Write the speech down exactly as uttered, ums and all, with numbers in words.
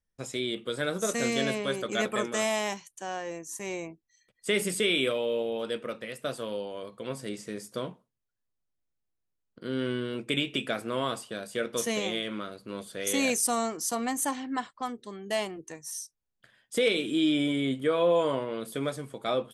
Así, pues en las otras Sí, canciones puedes y de tocar temas. protesta, y sí. Sí, sí, sí, o de protestas, o ¿cómo se dice esto? Mm, críticas, ¿no? Hacia ciertos Sí, temas, no sí, sé. son, son mensajes más contundentes. Sí, y yo estoy más enfocado